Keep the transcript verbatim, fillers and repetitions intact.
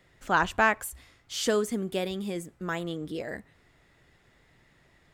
flashbacks shows him getting his mining gear.